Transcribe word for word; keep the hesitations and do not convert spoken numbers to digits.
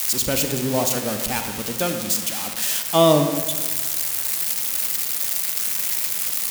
especially because we lost our guard captain, but they've done a decent job. Um,